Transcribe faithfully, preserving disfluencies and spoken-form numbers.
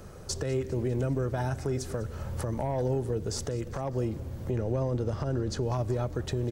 State, there will be a number of athletes for, from all over the state, probably, you know, well into the hundreds, who will have the opportunity